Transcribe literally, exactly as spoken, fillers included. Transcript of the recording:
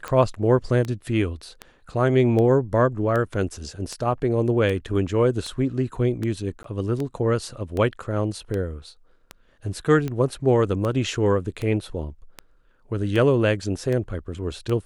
crossed more planted fields, climbing more barbed wire fences, and stopping on the way to enjoy the sweetly quaint music of a little chorus of white-crowned sparrows, and skirted once more the muddy shore of the cane swamp, where the yellow legs and sandpipers were still